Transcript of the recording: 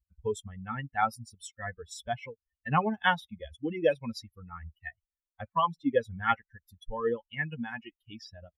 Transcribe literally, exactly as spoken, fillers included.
I post my nine thousand subscribers special, and I want to ask you guys, what do you guys want to see for nine K? I promised you guys a magic trick tutorial and a magic case setup,